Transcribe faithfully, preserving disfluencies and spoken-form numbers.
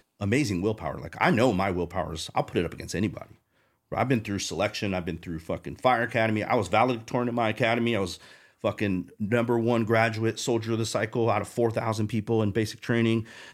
amazing willpower. Like, I know my willpower is, I'll put it up against anybody. I've been through selection. I've been through fucking fire academy. I was valedictorian in my academy. I was fucking number one graduate soldier of the cycle out of four thousand people in basic training.